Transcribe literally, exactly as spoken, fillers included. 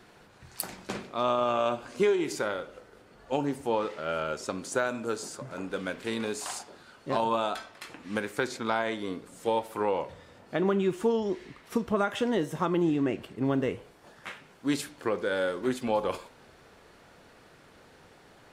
Uh, here is uh, only for uh, some samples and the maintenance. Yeah. Our manufacturing line in fourth floor. And when you full full production is how many you make in one day? Which pro uh, which model?